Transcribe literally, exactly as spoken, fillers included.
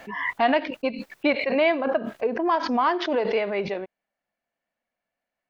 है ना कि, कितने मतलब एकदम आसमान छू लेते हैं भाई जमीन।